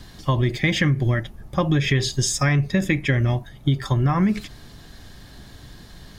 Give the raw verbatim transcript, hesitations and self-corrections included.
Publication Board publishes the scientific journal "Economic